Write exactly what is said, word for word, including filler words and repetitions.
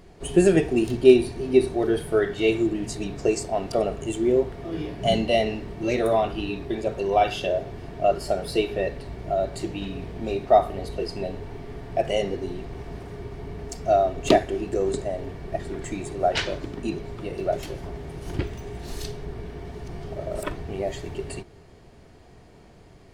Specifically, he gives he gives orders for Jehu to be placed on the throne of Israel, oh, yeah. and then later on he brings up Elisha, uh, the son of Shaphat, uh, to be made prophet in his place, and then at the end of the um, chapter he goes and actually retrieves Elisha. Yeah, Elisha. Uh, let me actually get to.